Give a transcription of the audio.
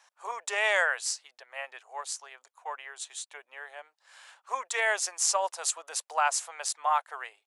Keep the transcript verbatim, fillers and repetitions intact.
"Who dares," he demanded hoarsely of the courtiers who stood near him, "who dares insult us with this blasphemous mockery?